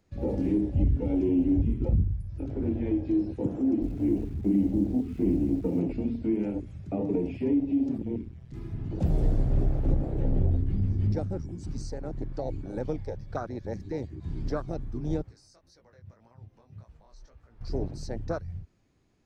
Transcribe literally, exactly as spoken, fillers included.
Проблески калия и йодида сохраняйте спокойствие при ухудшении самочувствия. Обращайтесь в... जहां रूस की सेना के टॉप लेवल के अधिकारी रहते हैं, जहां दुनिया के सबसे बड़े परमाणु बम का मास्टर कंट्रोल सेंटर है,